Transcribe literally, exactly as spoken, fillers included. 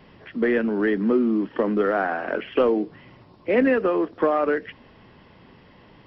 being removed from their eyes. So any of those products